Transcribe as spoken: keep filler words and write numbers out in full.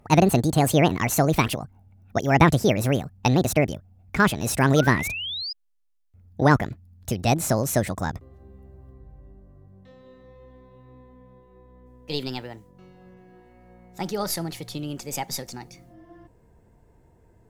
Evidence and details herein are solely factual. What you are about to hear is real and may disturb you. Caution is strongly advised. Welcome to Dead Souls Social Club. Good evening, everyone. Thank you all so much for tuning into this episode tonight.